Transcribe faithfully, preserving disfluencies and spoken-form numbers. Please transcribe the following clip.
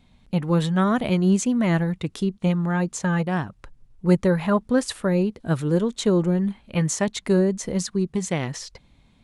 It was not an easy matter to keep them right side up, with their helpless freight of little children and such goods as we possessed.